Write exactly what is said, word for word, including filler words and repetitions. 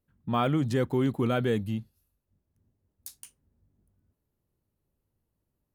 Màálù jẹ koríko lábẹ́ igi.